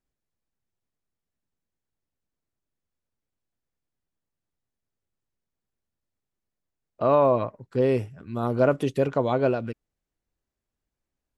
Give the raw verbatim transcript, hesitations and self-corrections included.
اه اوكي، ما جربتش تركب عجل قبل؟